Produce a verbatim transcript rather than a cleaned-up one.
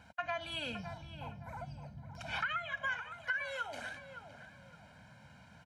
Magali. Ai, amor, caiu!